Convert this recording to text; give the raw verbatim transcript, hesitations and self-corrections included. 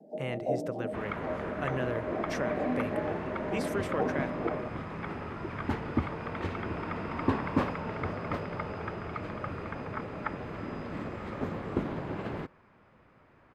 and his delivery. Another track banger. These first four tracks.